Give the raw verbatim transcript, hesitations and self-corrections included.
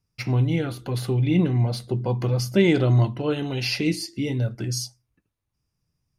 Žmonijos pasauliniu mastu paprastai yra matuojama šiais vienetais.